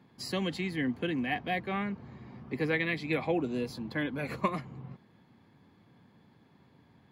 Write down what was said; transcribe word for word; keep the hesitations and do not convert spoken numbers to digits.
It's so much easier in putting that back on because I can actually get a hold of this and turn it back on.